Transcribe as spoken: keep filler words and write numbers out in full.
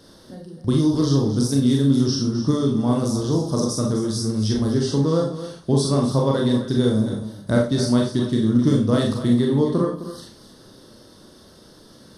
Биылғы жыл біздің еліміз үшін үлкен маңызды жыл, Қазақстан тәуелсіздігінің жиырма бес жылдығы. Осыған хабар агенттігі әріптесім айтып кеткен үлкен дайындықпен келіп отыр.